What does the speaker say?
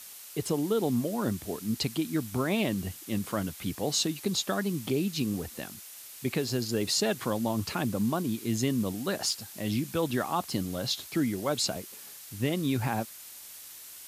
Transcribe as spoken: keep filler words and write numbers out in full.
It's a little more important to get your brand in front of people so you can start engaging with them. Because as they've said for a long time, the money is in the list. As you build your opt-in list through your website, then you have